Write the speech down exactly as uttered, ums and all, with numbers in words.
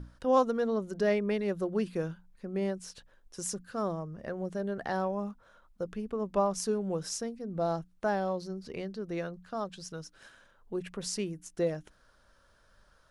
Toward the middle of the day, many of the weaker commenced to succumb, and within an hour the people of Barsoom were sinking by thousands into the unconsciousness which precedes death.